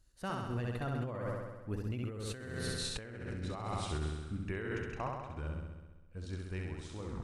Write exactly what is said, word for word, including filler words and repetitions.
Some who had come north with Negro servants stared at these officers who dared to talk to them as if they were slaves.